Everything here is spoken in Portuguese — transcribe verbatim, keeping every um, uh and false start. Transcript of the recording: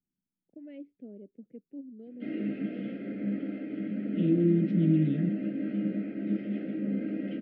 Como é a história? Porque por nome... Eu e o último menino.